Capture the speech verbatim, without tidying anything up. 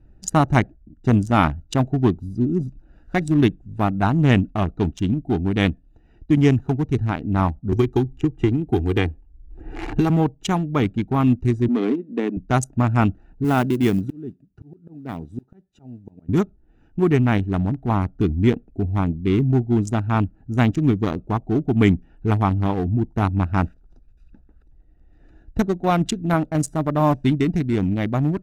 sa thạch, trần giả trong khu vực giữ khách du lịch và đá nền ở cổng chính của ngôi đền. Tuy nhiên, không có thiệt hại nào đối với cấu trúc chính của ngôi đền. Là một trong bảy kỳ quan thế giới mới, đền Taj Mahal là địa điểm du lịch thu hút đông đảo du khách trong và ngoài nước. Ngôi đền này là món quà tưởng niệm của Hoàng đế Mughal Jahan dành cho người vợ quá cố của mình là Hoàng hậu Mumtaz Mahal. Theo cơ quan chức năng El Salvador, tính đến thời điểm ngày ba mươi mốt